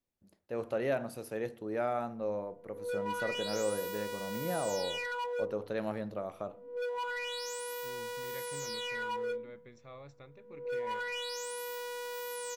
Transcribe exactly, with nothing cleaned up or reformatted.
¿Te gustaría, no sé, seguir estudiando, profesionalizarte en algo de, de economía o, o te gustaría más bien trabajar? Uf, mira que no lo sé, lo, lo he pensado bastante porque